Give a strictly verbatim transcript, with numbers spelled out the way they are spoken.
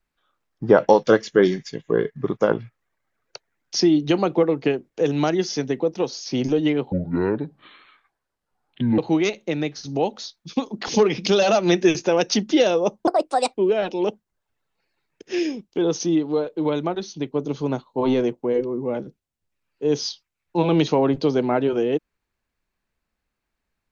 Ya otra experiencia, fue brutal. Sí, yo me acuerdo que el Mario sesenta y cuatro sí lo llegué a jugar. Lo jugué en Xbox porque claramente estaba chipeado y podía jugarlo. Pero sí, igual, igual Mario sesenta y cuatro fue una joya de juego, igual. Es uno de mis favoritos de Mario, de